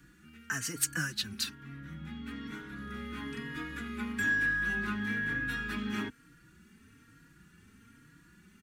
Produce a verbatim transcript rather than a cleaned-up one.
as it's urgent.